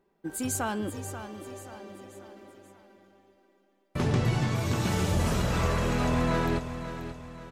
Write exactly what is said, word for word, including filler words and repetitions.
資訊。